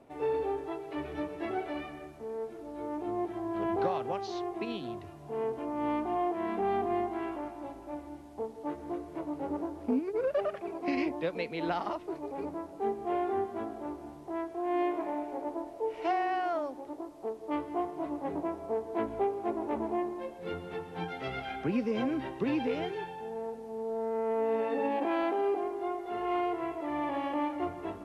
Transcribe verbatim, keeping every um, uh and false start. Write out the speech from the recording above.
Good God, what speed! Don't make me laugh. Help! Breathe in, breathe in.